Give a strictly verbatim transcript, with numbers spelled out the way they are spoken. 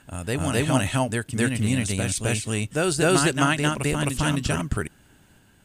Uh, they want uh, to help their community, their community and especially, especially those that, those might, that might not be able to find, find a job pretty.